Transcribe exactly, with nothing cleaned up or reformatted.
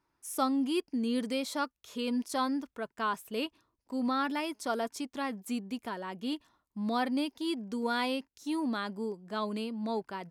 सङ्गीत निर्देशक खेमचन्द प्रकाशले कुमारलाई चलचित्र जिद्दीका लागि मरने की दुआएँ क्यूँ मागूँ गाउने मौका दिए।